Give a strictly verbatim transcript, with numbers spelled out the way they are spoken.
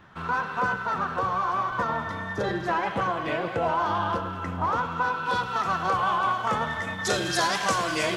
哈哈哈哈，正在好年华，啊哈哈哈哈，正在好年